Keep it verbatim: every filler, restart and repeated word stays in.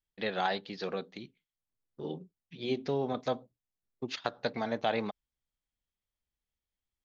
मेरे राय की जरूरत थी। तो ये तो मतलब कुछ हद तक मैंने तारी